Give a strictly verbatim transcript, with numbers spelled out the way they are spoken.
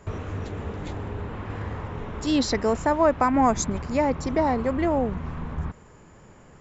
тише голосовой помощник я тебя люблю